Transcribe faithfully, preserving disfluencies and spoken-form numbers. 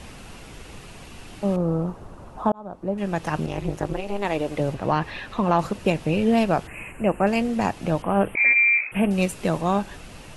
เออพอเราแบบเล่นเป็นประจำเนี้ยถึงจะไม่ได้เล่นอะไรเดิมๆแต่ว่าของเราคือเปลี่ยนไปเรื่อยๆแบบเดี๋ยวก็เล่นแบดเดี๋ยวก็เทนนิสเดี๋ยวก็